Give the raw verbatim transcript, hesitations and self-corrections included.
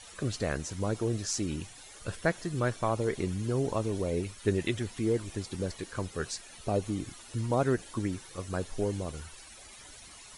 circumstance of my going to sea affected my father in no other way than it interfered with his domestic comforts by the immoderate grief of my poor mother.